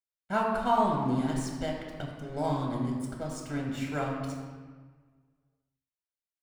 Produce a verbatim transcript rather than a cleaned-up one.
How calm the aspect of the lawn and its clustering shrubs.